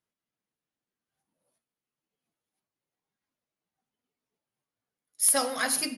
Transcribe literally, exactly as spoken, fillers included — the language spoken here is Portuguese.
São, acho que